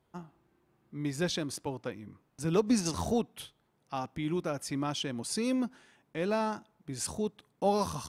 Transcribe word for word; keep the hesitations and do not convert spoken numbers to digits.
מזה שהם ספורטאים. זה לא בזכות הפעילות העצימה שהם עושים, אלא בזכות אורח